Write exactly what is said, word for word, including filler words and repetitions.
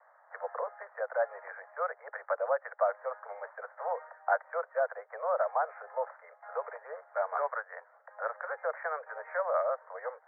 Его братцы, театральный режиссер и преподаватель по актерскому мастерству, актер театра и кино Роман Шидловский. Добрый день, Роман. Добрый день. Расскажите вообще нам для начала о своем